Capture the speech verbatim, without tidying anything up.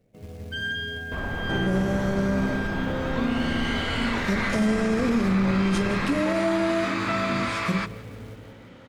An angel girl.